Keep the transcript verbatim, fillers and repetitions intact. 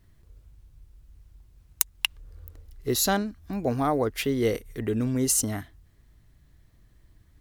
Esuan mbɔho awɔtwe yɛ aduonum esia.